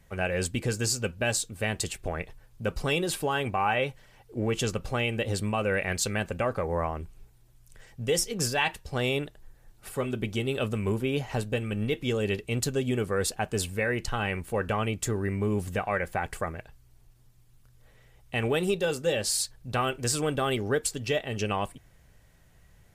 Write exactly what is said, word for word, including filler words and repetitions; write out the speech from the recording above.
when that is, because this is the best vantage point. The plane is flying by, which is the plane that his mother and Samantha Darko were on. This exact plane from the beginning of the movie has been manipulated into the universe at this very time for Donnie to remove the artifact from it. And when he does this, Don, this is when Donnie rips the jet engine off.